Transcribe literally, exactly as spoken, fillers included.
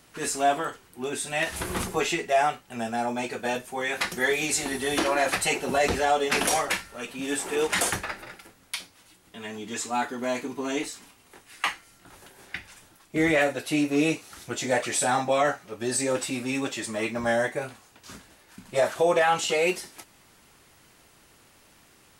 this lever, loosen it, push it down, and then that'll make a bed for you. Very easy to do. You don't have to take the legs out anymore like you used to. And then you just lock her back in place. Here you have the T V, which you got your sound bar, a Vizio T V, which is made in America. You have pull down shades.